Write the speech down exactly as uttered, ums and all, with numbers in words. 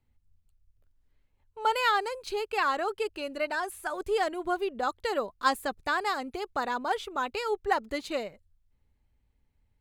મને આનંદ છે કે આરોગ્ય કેન્દ્રના સૌથી અનુભવી ડોકટરો આ સપ્તાહના અંતે પરામર્શ માટે ઉપલબ્ધ છે.